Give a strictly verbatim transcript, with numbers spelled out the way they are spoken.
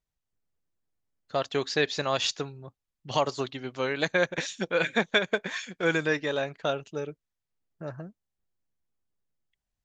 Kart yoksa hepsini açtım mı? Barzo gibi böyle. Önüne gelen kartları. Aha.